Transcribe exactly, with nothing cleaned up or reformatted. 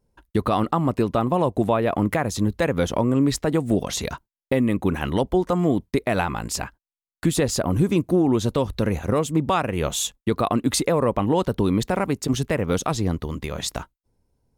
joka on ammatiltaan valokuvaaja, on kärsinyt terveysongelmista jo vuosia, ennen kuin hän lopulta muutti elämänsä. Kyseessä on hyvin kuuluisa tohtori Rosmi Barrios, joka on yksi Euroopan luotetuimmista ravitsemus- ja terveysasiantuntijoista.